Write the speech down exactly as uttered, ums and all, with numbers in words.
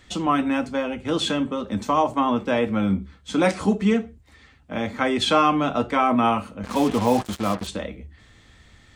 Mastermind netwerk, heel simpel, in twaalf maanden tijd met een select groepje uh, ga je samen elkaar naar grote hoogtes laten stijgen.